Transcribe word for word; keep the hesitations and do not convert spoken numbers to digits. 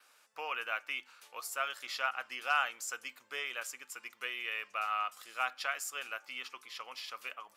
פה לדעתי עושה רכישה אדירה עם סדיק ביי, להשיג את סדיק ביי בבחירה ה-תשע עשרה, לדעתי יש לו כישרון ששווה הרבה